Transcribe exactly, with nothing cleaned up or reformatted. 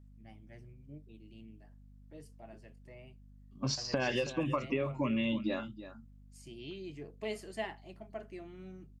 La hembra es muy linda. Pues para hacerte, O para sea, hacerte ya has compartido con ella. Sí, yo, pues, o sea, he compartido un-